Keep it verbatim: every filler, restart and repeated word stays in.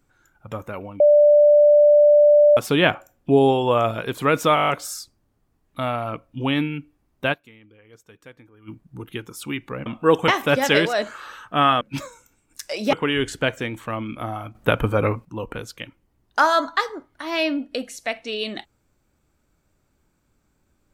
about that one. So yeah, well, uh, if the Red Sox uh, win that game, I guess they technically would get the sweep, right? Real quick, yeah, that yeah, series. They would. Um, yeah. What are you expecting from uh, that Pivetta Lopez game? Um, I'm I'm expecting